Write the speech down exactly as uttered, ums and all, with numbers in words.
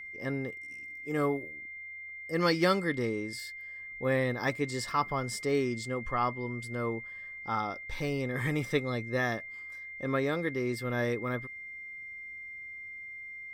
And, you know, in my younger days, when I could just hop on stage, no problems, no uh, pain or anything like that. In my younger days, when I when I